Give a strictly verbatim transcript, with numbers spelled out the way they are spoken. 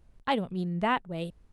I don't mean that way.